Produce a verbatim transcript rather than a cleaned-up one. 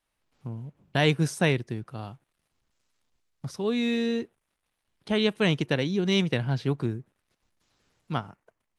そのライフスタイルというか、そういうキャリアプランいけたらいいよね、みたいな話よく、まあ、